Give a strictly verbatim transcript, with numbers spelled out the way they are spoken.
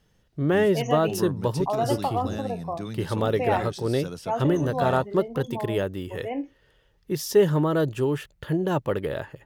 मैं इस There's a बात से Over बहुत meticulously duखी हूँ planning and doing कि this over हमारे the years ग्राहकों ने set us up हमें for failure. नकारात्मक प्रतिक्रिया दी है। इससे हमारा जोश ठंडा पड़ गया है।